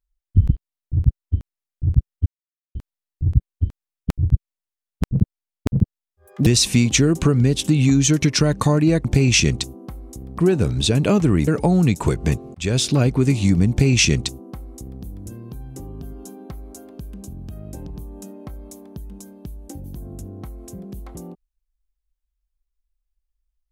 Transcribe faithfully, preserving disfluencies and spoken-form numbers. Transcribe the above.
This feature permits the user to track cardiac patient rhythms and other their own equipment, just like with a human patient.